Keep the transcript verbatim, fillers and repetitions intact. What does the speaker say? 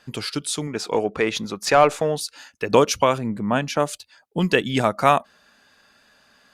Unterstützung des Europäischen Sozialfonds, der deutschsprachigen Gemeinschaft und der I H K